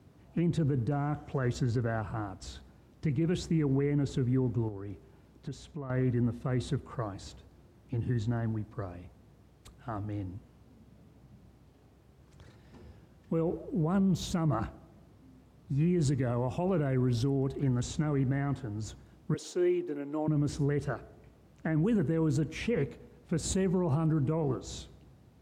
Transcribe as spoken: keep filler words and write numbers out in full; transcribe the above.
into the dark places of our hearts, to give us the awareness of your glory, displayed in the face of Christ, in whose name we pray. Amen. Well, one summer, years ago, a holiday resort in the Snowy Mountains received an anonymous letter, and with it there was a cheque for several hundred dollars.